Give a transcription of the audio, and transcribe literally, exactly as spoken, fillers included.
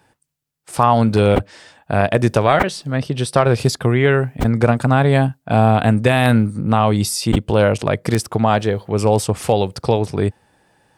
found uh, uh, Eddie Tavares when he just started his career in Gran Canaria. Uh, and then now you see players like Krist Komadze, who was also followed closely